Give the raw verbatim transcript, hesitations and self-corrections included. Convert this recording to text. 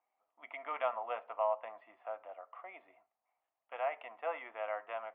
We can go down the list of all things he said that are crazy, but I can tell you that our Democrats